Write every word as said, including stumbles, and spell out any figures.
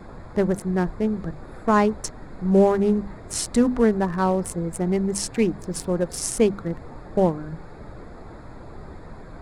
There was nothing but fright, mourning, stupor in the houses, and in the streets a sort of sacred horror.